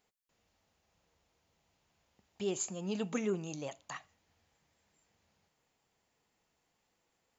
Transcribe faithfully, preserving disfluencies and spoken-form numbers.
песня не люблю niletto